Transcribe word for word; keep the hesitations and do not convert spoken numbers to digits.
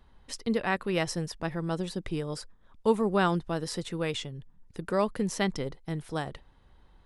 Forced into acquiescence by her mother's appeals, overwhelmed by the situation, the girl consented and fled.